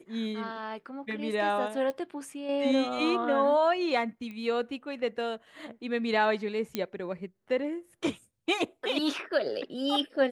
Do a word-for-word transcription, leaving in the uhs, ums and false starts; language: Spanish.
y Ay, ¿cómo me crees que hasta miraba. suero te Sí, pusieron? no, y antibiótico y de todo. Y me miraba y yo le decía, pero bajé tres. ¿Qué? Híjole, híjole.